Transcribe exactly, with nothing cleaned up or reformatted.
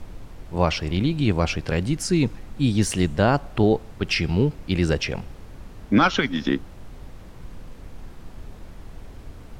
вашей религии, вашей традиции? И если да, то почему или зачем? Наших детей.